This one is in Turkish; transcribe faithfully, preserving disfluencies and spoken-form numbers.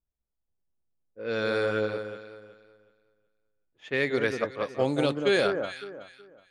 Ee, Şeye göre hesapla. on gün atıyor ya.